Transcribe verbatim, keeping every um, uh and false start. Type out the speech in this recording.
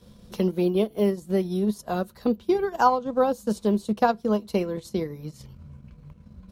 Convenient is the use of computer algebra systems to calculate Taylor series.